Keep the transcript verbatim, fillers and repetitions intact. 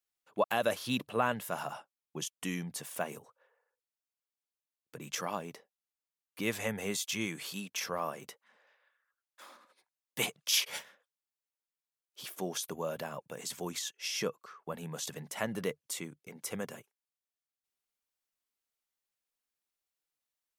Whatever he'd planned for her was doomed to fail. But he tried. Give him his due, he tried. Bitch! He forced the word out, but his voice shook when he must have intended it to intimidate.